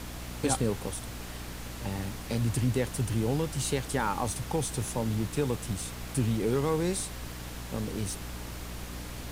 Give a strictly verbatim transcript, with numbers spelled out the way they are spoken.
personeelkosten. Uh, en die driehonderddertig driehonderd die zegt, ja, als de kosten van de utilities drie euro is, dan is